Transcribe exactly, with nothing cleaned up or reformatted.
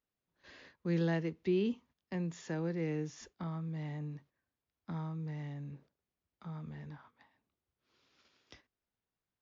We let it be, and so it is. Amen. Amen. Amen. Amen.